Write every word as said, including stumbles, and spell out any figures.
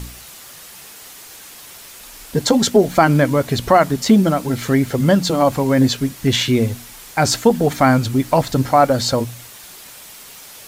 The TalkSport Fan Network is proudly teaming up with Free for Mental Health Awareness Week this year. As football fans, we often pride ourselves